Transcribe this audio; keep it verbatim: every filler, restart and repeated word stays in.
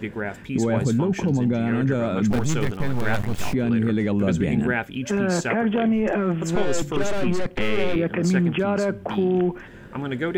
graph piecewise functions in GeoGebra, much more so than on a graphing calculator, because we can graph each piece separately. Let's call this first piece A, and the second piece B. I'm going to go